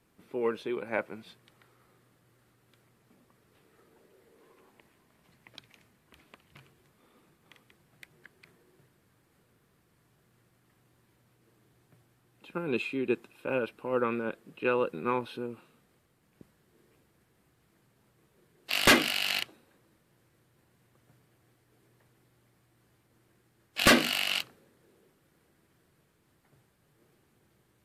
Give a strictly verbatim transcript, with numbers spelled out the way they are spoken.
forward to see what happens. Trying to shoot at the fattest part on that gelatin also.